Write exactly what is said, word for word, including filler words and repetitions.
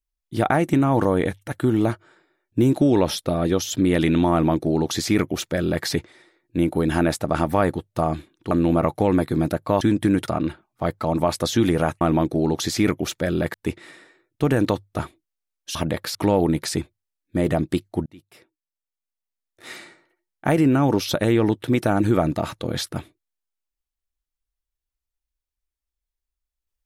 Ja äiti nauroi, että kyllä, niin kuulostaa, jos mielin maailmankuuluksi sirkuspelleksi, niin kuin hänestä vähän vaikuttaa, tuon numero kolmekymmentäkaksi syntynytän, vaikka on vasta sylirät maailmankuuluksi sirkuspelleksi, toden totta, sahdeksi klouniksi, meidän pikku Dick. Äidin naurussa ei ollut mitään hyvän tahtoista.